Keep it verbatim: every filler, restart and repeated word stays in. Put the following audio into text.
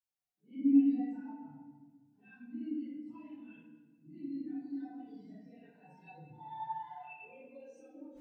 Mimi alileta hapa. Alafu mimi fireman. Mimi nitakuja hapa nikitetea kazi yangu.